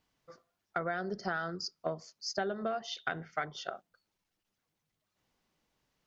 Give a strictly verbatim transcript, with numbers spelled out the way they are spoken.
around the towns of Stellenbosch and Franschhoek.